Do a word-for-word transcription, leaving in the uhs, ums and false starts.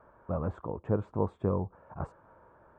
leskol čerstvosťou a